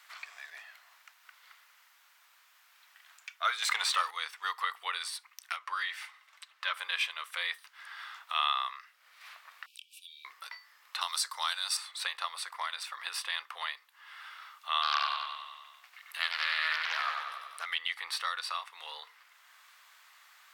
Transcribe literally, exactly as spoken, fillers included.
Okay, maybe. I was just going to start with, real quick, what is a brief definition of faith? Um, Thomas Aquinas, Saint Thomas Aquinas, from his standpoint. Um, and then, uh, I mean, you can start us off and we'll